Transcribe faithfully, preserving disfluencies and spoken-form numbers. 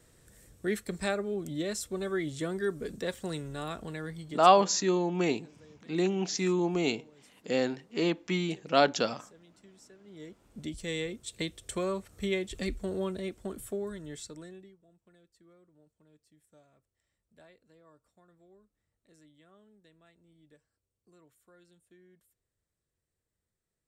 Reef compatible, yes, whenever he's younger, but definitely not whenever he gets Lau Xiaomei, Ling Xiaomei, and A P Raja. seventy-two to seventy-eight, D K H eight to twelve, pH eight point one to eight point four, and your salinity one point zero two zero to one point zero two five. Diet, they are a carnivore. As a young, they might need a little frozen food.